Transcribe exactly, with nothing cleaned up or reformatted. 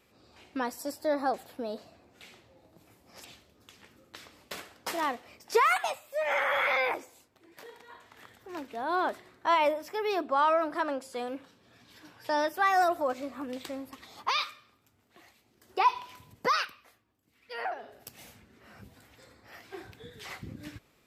My sister helped me. Get out of Genesis! Oh my god. Alright, it's gonna be a ballroom coming soon. So that's my little fortune. I'm just showing ah! Get back!